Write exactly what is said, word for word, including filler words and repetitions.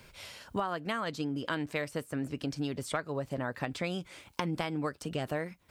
while acknowledging the unfair systems we continue to struggle with in our country, and then work together